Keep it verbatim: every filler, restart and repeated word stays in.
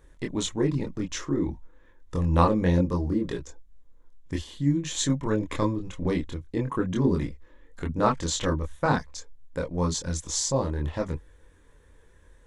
It was radiantly true, though not a man believed it. The huge superincumbent weight of incredulity could not disturb a fact that was as the sun in heaven.